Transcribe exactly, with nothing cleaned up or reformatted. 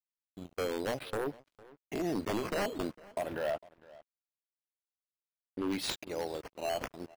the Russell, and Dennis Rodman autograph. Louis Skill is the last one.